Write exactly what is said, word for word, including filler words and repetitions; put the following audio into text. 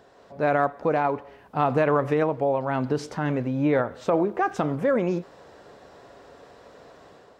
that are put out uh, that are available around this time of the year. So we've got some very neat